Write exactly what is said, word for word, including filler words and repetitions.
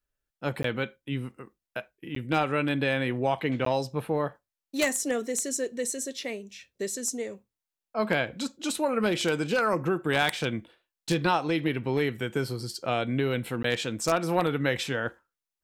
Okay, but you've uh, you've not run into any walking dolls before? Yes, no, this is a this is a change. This is new. Okay, just just wanted to make sure. The general group reaction did not lead me to believe that this was uh, new information, so I just wanted to make sure.